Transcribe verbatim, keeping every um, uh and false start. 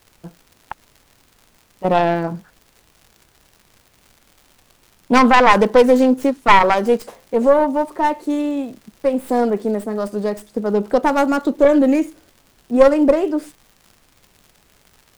Pra... Não, vai lá, depois a gente se fala. A gente... Eu vou, vou ficar aqui pensando aqui nesse negócio do Jack Stripador, porque eu tava matutando nisso e eu lembrei dos